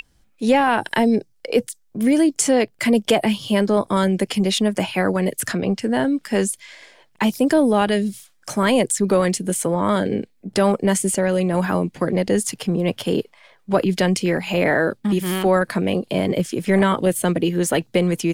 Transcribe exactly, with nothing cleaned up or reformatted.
Yeah, I'm. It's really to kind of get a handle on the condition of the hair when it's coming to them, because I think a lot of clients who go into the salon don't necessarily know how important it is to communicate what you've done to your hair mm-hmm. before coming in. If if you're not with somebody who's like been with you